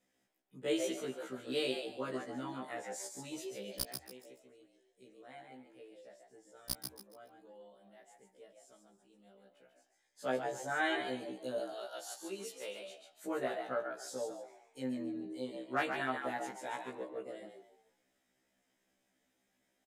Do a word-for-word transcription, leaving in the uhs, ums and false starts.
basically create what is known as a squeeze page. And that's basically a landing page that's designed for one goal, and that's to get someone's email address. So I designed a, uh, a squeeze page for that purpose. So in, in right now, that's exactly what we're going to do.